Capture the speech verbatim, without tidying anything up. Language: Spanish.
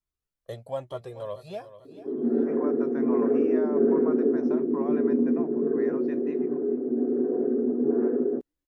En cuanto a tecnología, En cuanto a tecnología, formas de pensar, probablemente no, porque hubieron científicos.